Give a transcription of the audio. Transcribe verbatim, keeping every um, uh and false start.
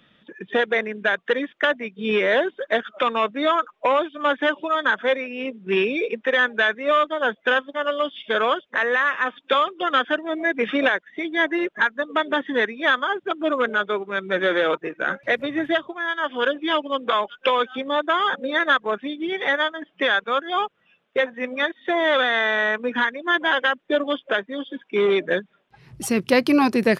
σε πενήντα τρεις κατοικίες, εκ των οποίων όσοι μας έχουν αναφέρει ήδη, οι τριάντα δύο καταστράφηκαν ολοσχερός, αλλά αυτόν τον αναφέρουμε με επιφύλαξη, γιατί αν δεν πάνε τα συνεργεία μας, δεν μπορούμε να το πούμε με βεβαιότητα. Επίσης έχουμε αναφορές για ογδόντα οκτώ οχήματα, μία αποθήκη, έναν εστιατόριο και ζημιές σε ε, μηχανήματα κάποιου εργοστασίου στις Κυρίτες. Σε ποια κοινότητα